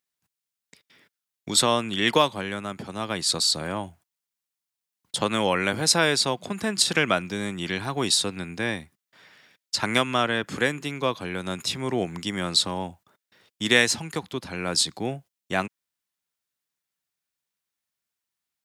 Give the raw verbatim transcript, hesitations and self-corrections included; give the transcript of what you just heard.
우선 일과 관련한 변화가 있었어요. 저는 원래 회사에서 콘텐츠를 만드는 일을 하고 있었는데 작년 말에 브랜딩과 관련한 팀으로 옮기면서 일의 성격도 달라지고 양